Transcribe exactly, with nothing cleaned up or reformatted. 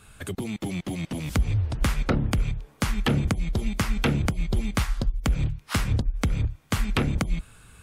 like a boom, boom, boom, boom, boom.